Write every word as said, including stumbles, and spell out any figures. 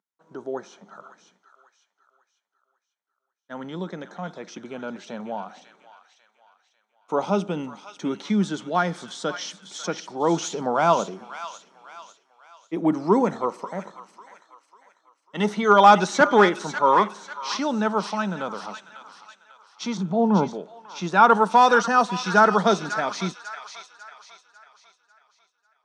divorcing her. Now, when you look in the context, you begin to understand why. For a husband to accuse his wife of such, such gross immorality, it would ruin her forever. And if he were allowed to separate from her, she'll never find another husband. She's vulnerable. She's out of her father's house and she's out of her husband's house. She's